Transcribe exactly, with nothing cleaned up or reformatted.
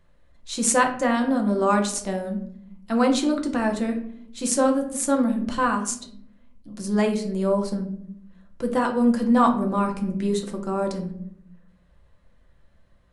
She sat down on a large stone, and when she looked about her, she saw that the summer had passed. It was late in the autumn, but that one could not remark in the beautiful garden.